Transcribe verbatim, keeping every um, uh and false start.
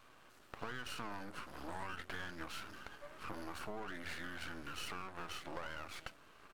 Play a song from Lars Danielsson from the forties using the Service Last